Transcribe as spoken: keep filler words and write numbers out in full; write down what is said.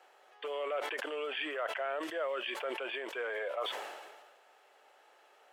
La tecnologia cambia, oggi tanta gente